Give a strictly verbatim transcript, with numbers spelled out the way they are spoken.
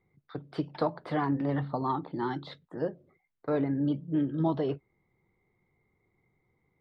Bu TikTok trendleri falan filan çıktı. Böyle mid- modayı